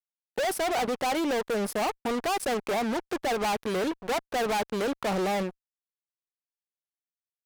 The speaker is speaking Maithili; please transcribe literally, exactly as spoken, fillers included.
ओ सब अधिकारी लोकनि सँ हुनका सबके मुक्त करबाक लेल गप करबाक लेल कहलनि।